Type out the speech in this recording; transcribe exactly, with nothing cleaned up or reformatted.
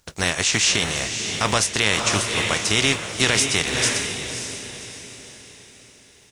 ощущение, обостряя чувство потери и растерянности.